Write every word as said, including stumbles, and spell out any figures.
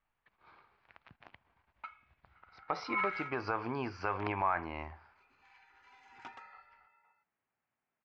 Спасибо тебе за вниз за внимание.